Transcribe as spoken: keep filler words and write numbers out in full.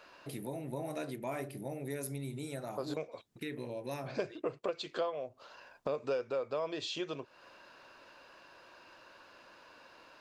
que vão, vão andar de bike, vão ver as menininhas na rua, Fazer um, que blá blá blá. praticar um, dar, dar dar uma mexida no